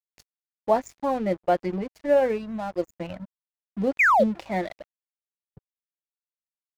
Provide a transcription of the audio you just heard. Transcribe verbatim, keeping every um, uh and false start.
was founded by the literary magazine Books in Canada.